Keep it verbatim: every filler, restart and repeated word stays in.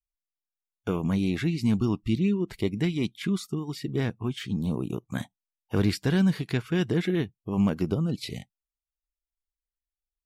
В моей жизни был период, когда я чувствовал себя очень неуютно. В ресторанах и кафе, даже в Макдональдсе.